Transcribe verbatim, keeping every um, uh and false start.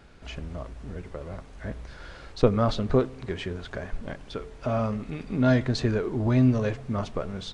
Not worried about that. Right. So the mouse input gives you this guy. Right. So um, now you can see that when the left mouse button is